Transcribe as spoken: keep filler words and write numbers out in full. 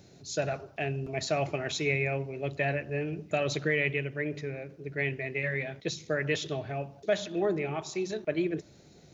set up, and myself and our C A O, we looked at it and thought it was a great idea to bring to the, the Grand Bend area just for additional help, especially more in the off season, but even